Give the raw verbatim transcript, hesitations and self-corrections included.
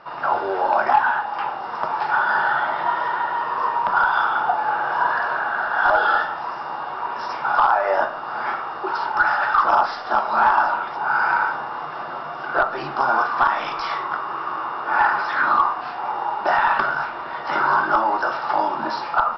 果然，I uh, across the world, the people will fight, and through battle, they will know the fullness of